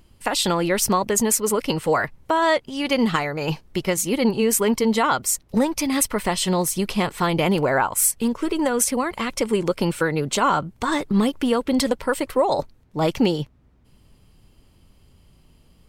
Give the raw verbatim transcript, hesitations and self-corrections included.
Professional your small business was looking for. But you didn't hire me because you didn't use LinkedIn Jobs. LinkedIn has professionals you can't find anywhere else, including those who aren't actively looking for a new job, but might be open to the perfect role, like me.